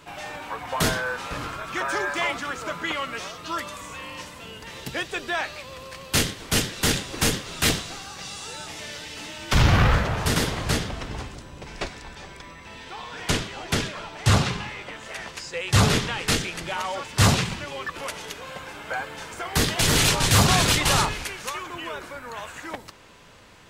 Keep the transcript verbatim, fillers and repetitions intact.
You're too dangerous to be on the streets! Hit the deck! Say good night, Singao. Still on foot. Back. Someone get up! Drop the weapon or I'll shoot!